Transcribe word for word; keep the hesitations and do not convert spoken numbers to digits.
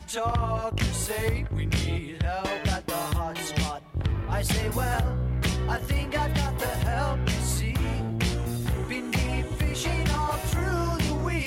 talk and say we need help at the hot spot. I say, well, I think I've got the help you see. Been deep fishing all through the week.